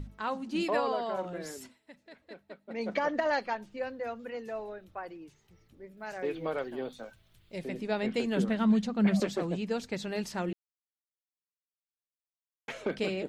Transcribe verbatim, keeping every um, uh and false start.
Aullidos. Hola, Carmen. Me encanta la canción de Hombre Lobo en París. Es maravillosa. Es maravillosa. Efectivamente, sí, y nos pega mucho con nuestros aullidos, que son el Saulito. Que